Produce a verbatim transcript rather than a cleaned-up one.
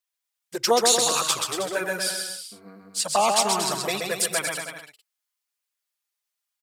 The drug Suboxone, you know what that is? Suboxone is a maintenance medication.